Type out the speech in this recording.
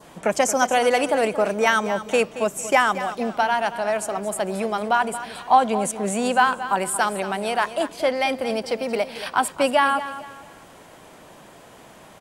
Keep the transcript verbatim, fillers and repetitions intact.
Il processo naturale della vita lo ricordiamo che possiamo imparare attraverso la mostra di Human Bodies. Oggi in esclusiva Alessandro in maniera eccellente ed ineccepibile ha spiegato